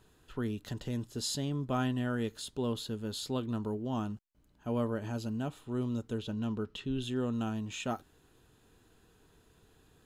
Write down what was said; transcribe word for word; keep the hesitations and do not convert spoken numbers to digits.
three contains the same binary explosive as slug number one, however it has enough room that there's a number two zero nine shot.